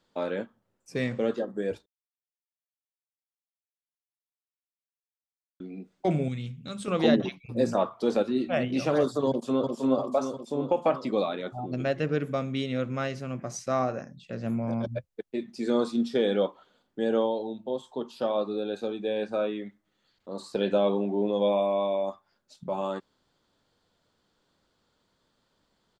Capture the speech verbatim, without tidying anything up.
fare, Sì. però ti avverto. Comuni, non sono viaggi Comuni, comuni. esatto, esatto. Eh, io- Diciamo che sono, sono, sono, abbast- sono un po' particolari No, le alcuni. mete per bambini ormai sono passate, cioè siamo... Eh, perché ti sono sincero, mi ero un po' scocciato delle solite, sai, la nostra età, comunque uno va a Spagna,